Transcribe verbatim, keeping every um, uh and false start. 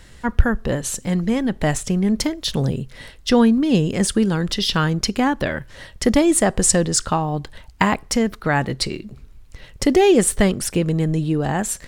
our purpose and manifesting intentionally. Join me as we learn to shine together. Today's episode is called Active Gratitude. Today is Thanksgiving in the U S,